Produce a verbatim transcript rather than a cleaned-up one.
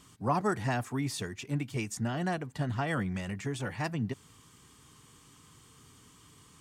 Robert Half research indicates nine out of ten hiring managers are having